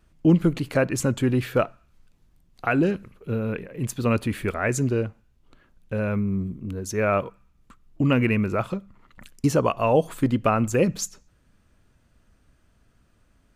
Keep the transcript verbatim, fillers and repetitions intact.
Unpünktlichkeit ist natürlich für alle, äh, insbesondere natürlich für Reisende, ähm, eine sehr unangenehme Sache, ist aber auch für die Bahn selbst